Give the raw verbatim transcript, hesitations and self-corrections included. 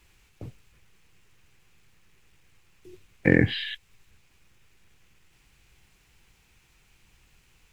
ماشي.